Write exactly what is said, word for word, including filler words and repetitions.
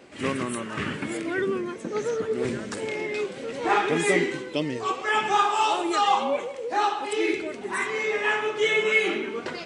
No, no, no, no. Come, come, come here. Oh, yeah.